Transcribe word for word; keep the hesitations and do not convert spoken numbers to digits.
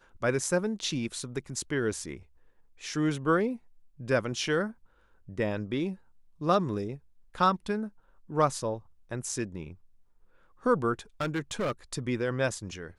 by the seven chiefs of the conspiracy: Shrewsbury, Devonshire, Danby, Lumley, Compton, Russell, and Sidney. Herbert undertook to be their messenger.